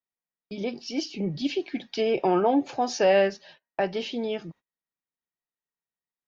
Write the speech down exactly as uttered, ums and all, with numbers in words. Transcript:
Il existe une difficulté en langue française à définir